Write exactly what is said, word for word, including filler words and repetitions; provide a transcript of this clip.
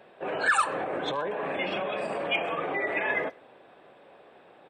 Sorry? Can you show us?